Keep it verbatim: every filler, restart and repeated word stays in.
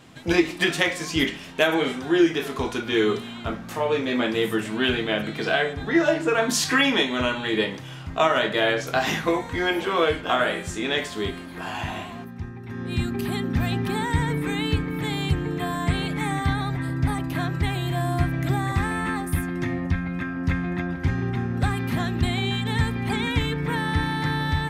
The, the text is huge. That was really difficult to do. I probably made my neighbors really mad because I realize that I'm screaming when I'm reading. Alright guys, I hope you enjoyed. Alright, see you next week. Bye.